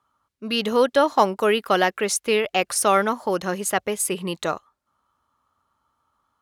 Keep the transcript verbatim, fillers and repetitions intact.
বিধৌত শংকৰী কলাকৃষ্টিৰ এক স্বৰ্ণসৌধ হিচাপে চিহ্নিত।